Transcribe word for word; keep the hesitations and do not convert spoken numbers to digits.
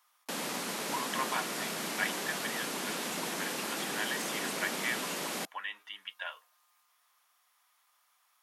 Por otra parte, ha intervenido en diversos congresos nacionales y extranjeros como ponente invitado.